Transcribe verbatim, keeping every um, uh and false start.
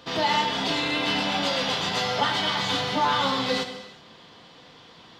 That you, why not you promise?